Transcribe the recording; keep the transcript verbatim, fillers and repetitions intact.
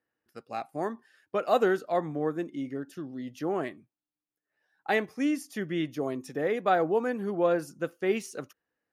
to the platform, but others are more than eager to rejoin. I am pleased to be joined today by a woman who was the face of